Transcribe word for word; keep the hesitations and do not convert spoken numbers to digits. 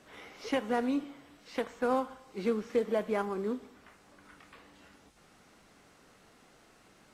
Chers amis, chères sœurs, je vous souhaite la bienvenue.